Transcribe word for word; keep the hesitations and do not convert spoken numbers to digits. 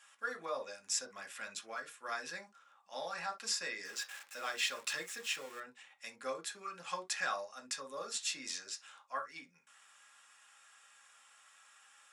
Very well then, said my friend's wife, rising. All I have to say is that I shall take the children and go to an hotel until those cheeses are eaten.